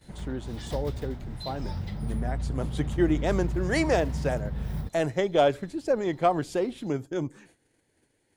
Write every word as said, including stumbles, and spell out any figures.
Officers in solitary confinement in the maximum security Edmonton Remand Center. And hey guys, we're just having a conversation with him.